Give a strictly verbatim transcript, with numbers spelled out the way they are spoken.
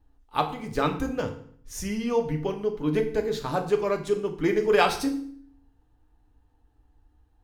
আপনি কি জানতেন না সিইও বিপন্ন প্রজেক্টটাকে সাহায্য করার জন্য প্লেনে করে আসছেন?